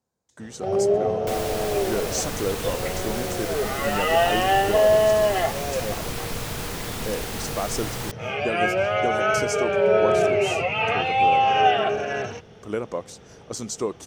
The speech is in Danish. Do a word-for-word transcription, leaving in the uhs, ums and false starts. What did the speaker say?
Gyserarts blev jeg så glad for at være tvunget til det, men jeg vil aldrig gøre det. Hvis jeg bare selv skulle. Jeg vil, jeg vil have til at stå på watchlist på, på Letterboxd, og sådan stå og